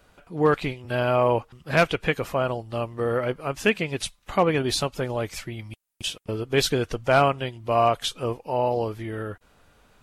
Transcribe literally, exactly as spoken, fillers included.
working now. I have to pick a final number. I, I'm thinking it's probably going to be something like three meters. So that basically, that the bounding box of all of your